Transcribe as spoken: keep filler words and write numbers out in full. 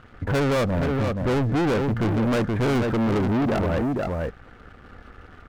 Hurry up, man. Don't do that because you might kill some of the weed I like.